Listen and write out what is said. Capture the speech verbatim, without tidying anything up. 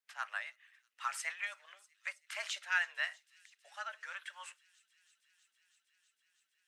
tarlayı. Parselliyor bunu ve tel çit halinde o kadar görüntü bozuk